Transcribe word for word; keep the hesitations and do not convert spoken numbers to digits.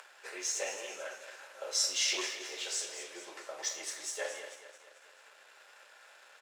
христианина, священника, я сейчас имею в виду, потому что есть христиане